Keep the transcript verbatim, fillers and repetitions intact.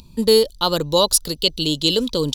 ஆண்டு அவர் box cricket லீக்கிலும் தோன்றினார்.